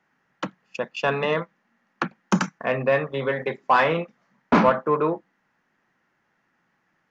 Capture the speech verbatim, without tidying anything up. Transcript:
section name, and then we will define what to do.